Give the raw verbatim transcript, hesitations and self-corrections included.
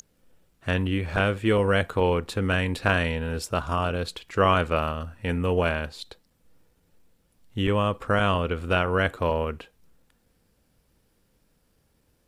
and you have your record to maintain as the hardest driver in the West. You are proud of that record.